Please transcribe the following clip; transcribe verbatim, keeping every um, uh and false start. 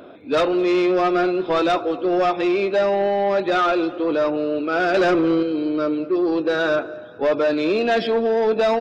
ذرني ومن خلقت وحيدا وجعلت له مالا ممدودا وبنين شهودا